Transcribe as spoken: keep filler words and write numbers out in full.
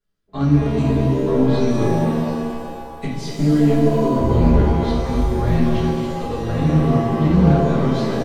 Uneven frozen roads, experience the wonders and grandeur of a land we never